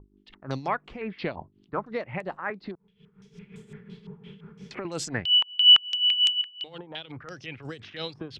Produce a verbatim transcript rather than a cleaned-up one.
and The Mark Kaye Show. Don't forget, head to iTunes for listening. Morning, Adam Kirk in for Rich Jones this